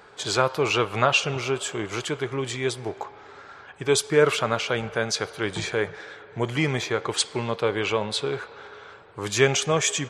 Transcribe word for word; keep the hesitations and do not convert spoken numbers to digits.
czy za to, że w naszym życiu i w życiu tych ludzi jest Bóg. I to jest pierwsza nasza intencja, w której dzisiaj modlimy się jako wspólnota wierzących, wdzięczności